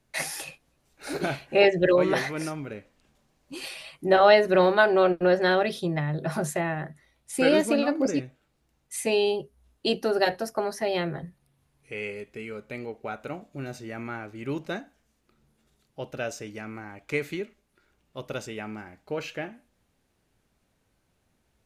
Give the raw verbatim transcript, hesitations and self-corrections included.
Es Oye, broma. es buen nombre. No, es broma, no no es nada original, o sea, sí, Pero es así buen le pusi nombre. sí, ¿y tus gatos cómo se llaman? Eh, te digo, tengo cuatro. Una se llama Viruta, otra se llama Kefir, otra se llama Koshka